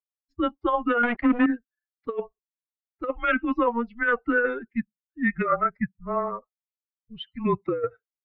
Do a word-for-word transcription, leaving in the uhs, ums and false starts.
सच समझाने के लिए, तब तब मेरे को समझ में आता है कि ये गाना कितना मुश्किल होता है।